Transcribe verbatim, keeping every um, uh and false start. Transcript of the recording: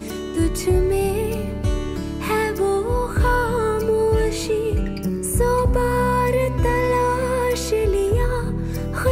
तुझ में है वो खामोशी, सौ बार तलाश लिया